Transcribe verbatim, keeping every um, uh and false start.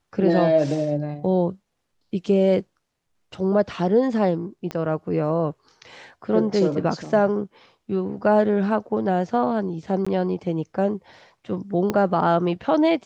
그래서 네, 네, 네. 어, 이게 정말 다른 삶이더라고요. 그런데 그쵸, 이제 그쵸. 막상 육아를 하고 나서 한 이, 삼 년이 되니까 좀 뭔가 마음이 편해지